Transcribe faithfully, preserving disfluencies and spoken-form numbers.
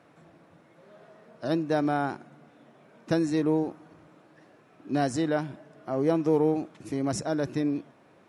عندما تنزل نازلة أو ينظر في مسألة